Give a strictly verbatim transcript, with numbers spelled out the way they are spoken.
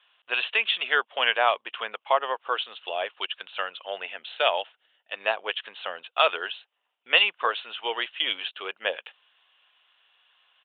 The distinction here pointed out between the part of a person's life which concerns only himself and that which concerns others, many persons will refuse to admit.